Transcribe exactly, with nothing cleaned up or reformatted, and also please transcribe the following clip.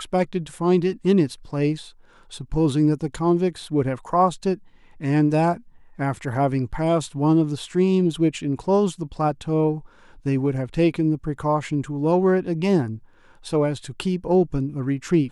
expected to find it in its place, supposing that the convicts would have crossed it, and that, after having passed one of the streams which enclosed the plateau, they would have taken the precaution to lower it again, so as to keep open a retreat